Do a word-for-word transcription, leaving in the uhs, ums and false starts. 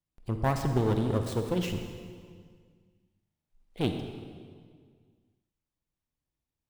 Impossibility of solvation. eight.